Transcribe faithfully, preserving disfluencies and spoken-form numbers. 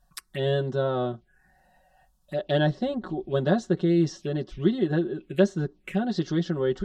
And uh, and I think when that's the case, then it's really that, that's the kind of situation where it